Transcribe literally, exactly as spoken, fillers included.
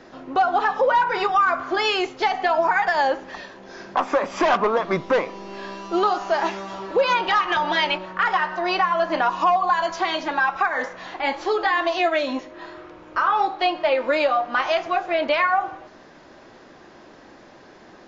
But wh whoever you are, please just don't hurt us. I said shut up and let me think. Look, sir, we ain't got no money. I got three dollars and a whole lot of change in my purse and two diamond earrings. I don't think they real. My ex-boyfriend, Daryl,